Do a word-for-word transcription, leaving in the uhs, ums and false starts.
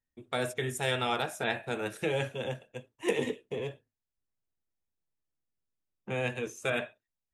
Parece que ele saiu na hora certa, né? É, certo.